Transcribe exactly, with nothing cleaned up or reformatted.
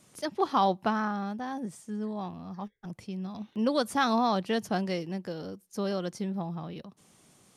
这样不好吧？大家很失望啊，好想听哦。你如果唱的话，我就会传给那个所有的亲朋好友。